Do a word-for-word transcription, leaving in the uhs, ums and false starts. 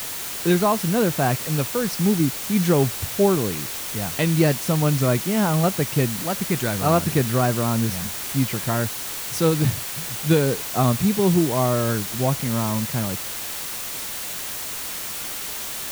But there's also another fact. In the first movie, he drove poorly. Yeah. And yet someone's like, yeah, I'll let the kid let the kid drive. I'll around. let the kid drive around this yeah. future car. So the, the um, people who are walking around kind of like